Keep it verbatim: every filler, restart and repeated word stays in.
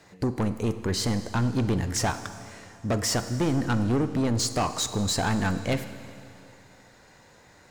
two point eight percent ang ibinagsak. Bagsak din ang European stocks kung saan ang F